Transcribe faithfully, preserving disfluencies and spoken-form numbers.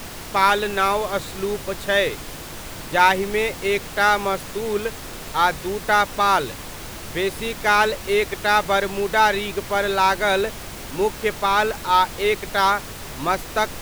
पालनाव sloop छै, जाहिमे एकटा मस्तूल आ दूटा पाल, बेसीकाल एकटा बरमूडा रिग पर लागल मुख्य पाल आ एकटा मस्तक